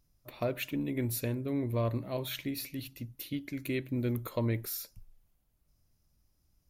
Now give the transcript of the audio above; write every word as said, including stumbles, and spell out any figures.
halbstündigen Sendung waren ausschließlich die titelgebenden Comics.